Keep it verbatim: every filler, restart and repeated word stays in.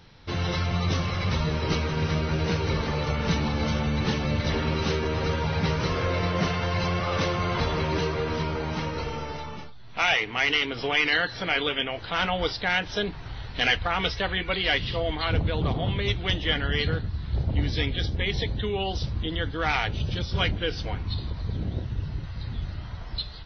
Hi, my name is Lane Erickson. I live in O'Connell, Wisconsin, and I promised everybody I'd show them how to build a homemade wind generator using just basic tools in your garage, just like this one.